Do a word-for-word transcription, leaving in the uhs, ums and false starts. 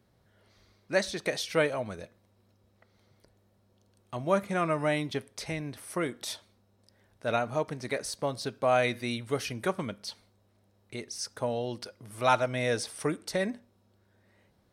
Let's just get straight on with it. I'm working on a range of tinned fruit that I'm hoping to get sponsored by the Russian government. It's called Vladimir's Fruit Tin.